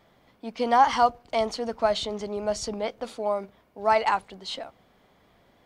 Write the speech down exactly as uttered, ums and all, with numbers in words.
You cannot help answer the questions, and you must submit the form right after the show.